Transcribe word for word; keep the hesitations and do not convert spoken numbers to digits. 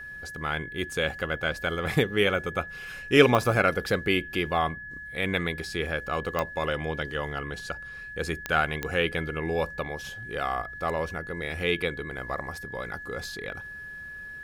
Mä en itse ehkä vetäisi tällä vielä tota ilmastoherätyksen piikkiin, vaan ennemminkin siihen, että autokauppa oli muutenkin ongelmissa. Ja sitten tämä niinku heikentynyt luottamus ja talousnäkymien heikentyminen varmasti voi näkyä siellä.